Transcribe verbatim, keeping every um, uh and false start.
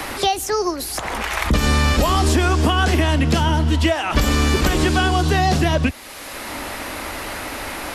Jesús.